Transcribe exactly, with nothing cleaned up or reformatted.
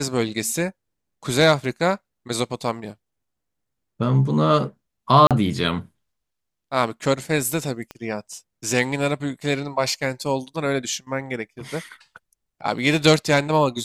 bölgesi, Kuzey Afrika, Mezopotamya. Ben buna A diyeceğim. Abi Körfez'de tabii ki Riyad. Zengin Arap ülkelerinin başkenti olduğundan öyle düşünmen gerekirdi. Abi yedi dört yendim ama